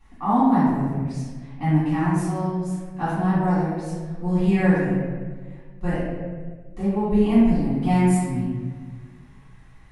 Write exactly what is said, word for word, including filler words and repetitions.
All my brothers and the councils of my brothers will hear of it, but they will be impotent against me.